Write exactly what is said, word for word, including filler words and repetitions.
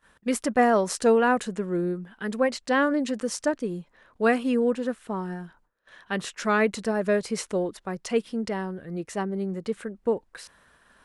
Mister Bell stole out of the room and went down into the study, where he ordered a fire, and tried to divert his thoughts by taking down and examining the different books.